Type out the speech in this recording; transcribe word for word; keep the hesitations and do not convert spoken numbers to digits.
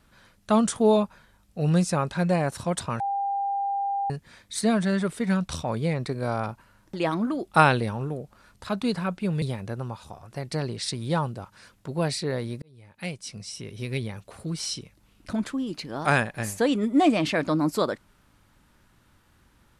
当初我们想他在草场，实际上真的是非常讨厌这个梁禄啊，梁禄，他对他并没演的那么好，在这里是一样的，不过是一个演爱情戏，一个演哭戏，同出一辙。哎哎，所以那件事都能做得。